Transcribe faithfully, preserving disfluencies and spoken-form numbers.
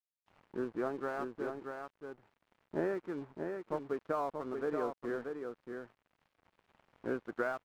Here's the ungrafted. The ungrafted. Hey, I can, hey, I can hopefully tell from the videos here. Videos here. Here's the graft